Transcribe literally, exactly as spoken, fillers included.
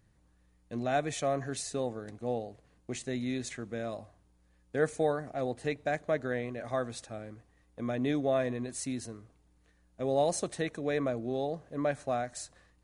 and lavish on her silver and gold, which they used for Baal. Therefore I will take back my grain at harvest time, and my new wine in its season. I will also take away my wool and my flax,